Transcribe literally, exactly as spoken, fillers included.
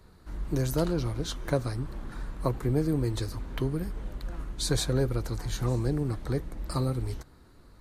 Des d'aleshores, cada any, el primer diumenge d'octubre, se celebra tradicionalment un aplec a l'ermita.